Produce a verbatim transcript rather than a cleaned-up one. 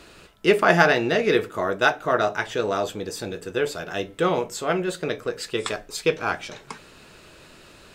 If I had a negative card, that card actually allows me to send it to their side. I don't, so I'm just going to click skip, skip action.